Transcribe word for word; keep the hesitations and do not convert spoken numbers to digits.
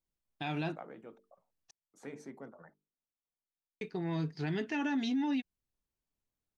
Habla ¿sabes? Yo, sí, sí, cuéntame. como realmente ahora mismo